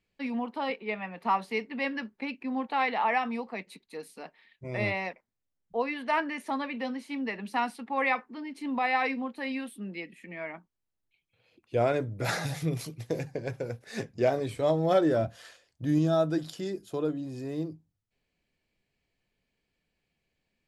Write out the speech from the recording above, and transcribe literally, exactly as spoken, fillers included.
Yumurta yememi tavsiye etti. Benim de pek yumurtayla aram yok açıkçası. Hımm. Eee, o yüzden de sana bir danışayım dedim. Sen spor yaptığın için bayağı yumurta yiyorsun diye düşünüyorum. Yani ben yani şu an var ya, dünyadaki sorabileceğin